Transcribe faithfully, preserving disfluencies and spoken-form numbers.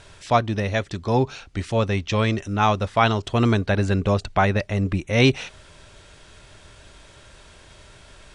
far do they have to go before they join now the final tournament that is endorsed by the N B A?